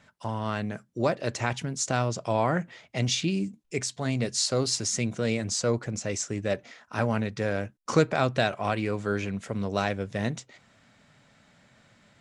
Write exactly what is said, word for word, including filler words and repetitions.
on what attachment styles are. And she explained it so succinctly and so concisely that I wanted to clip out that audio version from the live event.